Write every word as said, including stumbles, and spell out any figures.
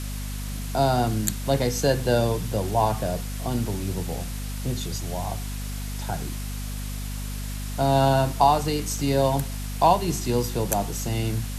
Um, like I said, though, the lockup, unbelievable. It's just locked tight. Uh, Oz eight steel. All these steels feel about the same.